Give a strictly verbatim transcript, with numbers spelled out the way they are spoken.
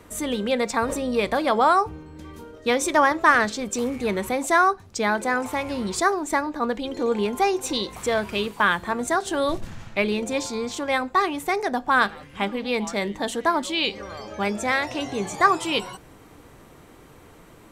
是里面的场景也都有哦。游戏的玩法是经典的三消，只要将三个以上相同的拼图连在一起，就可以把它们消除。而连接时数量大于三个的话，还会变成特殊道具。玩家可以点击道具，